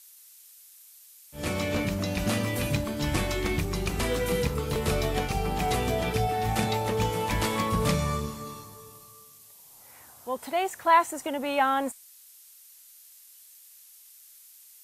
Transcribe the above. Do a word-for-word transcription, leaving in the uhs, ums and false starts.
Well, today's class is going to be on